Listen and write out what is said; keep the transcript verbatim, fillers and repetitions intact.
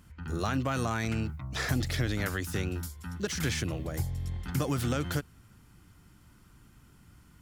line by line, hand coding everything the traditional way, but with low-code